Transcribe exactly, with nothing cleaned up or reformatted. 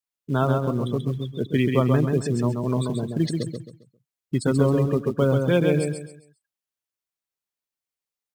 nada con nosotros espiritualmente si no conocen a Cristo. Quizás lo único que puede hacer es